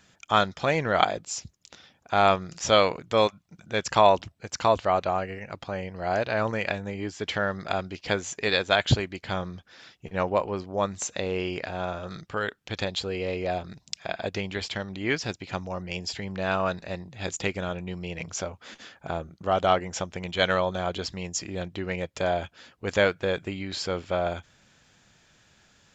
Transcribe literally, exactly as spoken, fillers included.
on plane rides. Um, so they'll it's called it's called raw dogging a plane ride. I only I only use the term um, because it has actually become, you know, what was once a um, per, potentially a um, a dangerous term to use has become more mainstream now and, and has taken on a new meaning. So um, raw dogging something in general now just means, you know, doing it uh, without the the use of uh,